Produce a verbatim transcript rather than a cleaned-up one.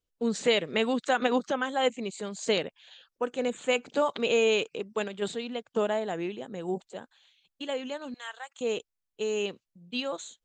Un ser, me gusta, me gusta más la definición ser, porque en efecto, me- eh, eh, bueno, yo soy lectora de la Biblia, me gusta, y la Biblia nos narra que eh, Dios